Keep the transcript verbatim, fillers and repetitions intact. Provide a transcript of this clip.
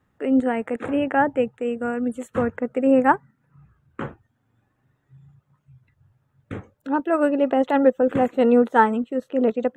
तो एंजॉय करते रहिएगा, देखते रहिएगा और मुझे सपोर्ट करते रहिएगा। आप लोगों के लिए best and beautiful collection new designing shoes के रिलेटेड